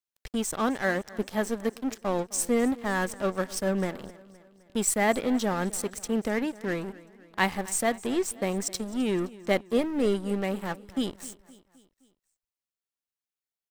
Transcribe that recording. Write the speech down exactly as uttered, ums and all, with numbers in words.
peace on earth because of the control sin has over so many. He said in John sixteen thirty-three, I have said these things to you, that in me you may have peace.